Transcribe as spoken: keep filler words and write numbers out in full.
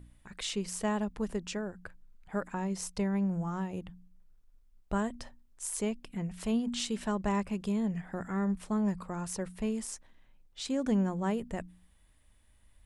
Akshi sat up with a jerk, her eyes staring wide. But, sick and faint, she fell back again, her arm flung across her face, shielding the light that